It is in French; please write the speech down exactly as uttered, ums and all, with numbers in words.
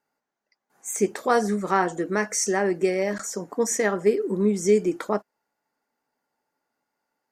Ces trois ouvrages de Max Laeger sont conservés au musée des Trois-Pièces.